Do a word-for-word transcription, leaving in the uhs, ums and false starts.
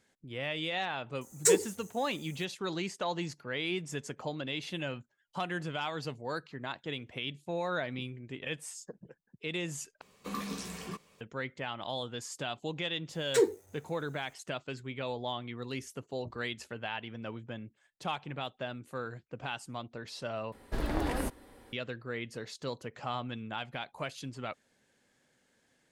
Yeah, yeah, but this is the point. You just released all these grades. It's a culmination of hundreds of hours of work you're not getting paid for. I mean, it's it is to break down all of this stuff. We'll get into the quarterback stuff as we go along. You released the full grades for that, even though we've been talking about them for the past month or so. The other grades are still to come, and I've got questions about